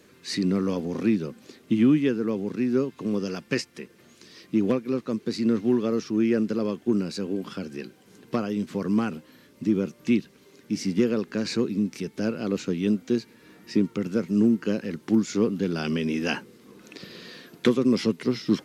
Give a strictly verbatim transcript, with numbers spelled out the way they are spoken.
sino lo aburrido, y huye de lo aburrido como de la peste, igual que los campesinos búlgaros huían de la vacuna, según Jardiel, para informar, divertir y, si llega el caso, inquietar a los oyentes sin perder nunca el pulso de la amenidad. Todos nosotros, sus